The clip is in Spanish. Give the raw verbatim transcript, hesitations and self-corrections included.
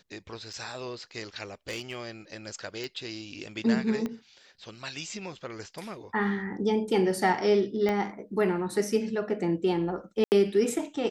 eh, procesados, que el jalapeño en, en escabeche y en vinagre, Ujú. son malísimos para el estómago. Ah, ya entiendo. O sea, el, la, bueno, no sé si es lo que te entiendo. Eh, tú dices que